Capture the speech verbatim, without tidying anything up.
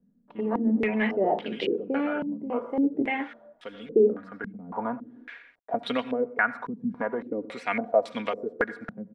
iban a ser una ciudad inteligente, etcétera. Verlinken in unseren Beschreibungen. Kannst du noch mal ganz kurz im Schnelldurchlauf zusammenfassen, um was es bei diesem Trend